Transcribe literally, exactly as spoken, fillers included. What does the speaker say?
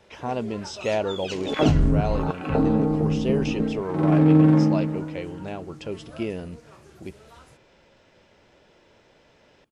kind of been scattered, although we've kind of rallied them. And then the Corsair ships are arriving, and it's like, okay, well, now we're toast again.